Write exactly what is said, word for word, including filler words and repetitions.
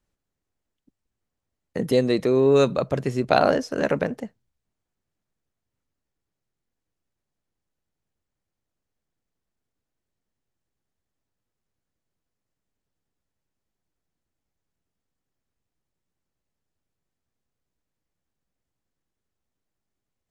Entiendo, ¿y tú has participado de eso de repente?